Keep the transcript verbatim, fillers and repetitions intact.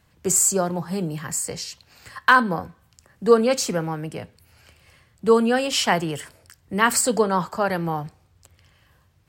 بسیار مهمی هستش. اما دنیا چی به ما میگه؟ دنیای شریر، نفس و گناهکار ما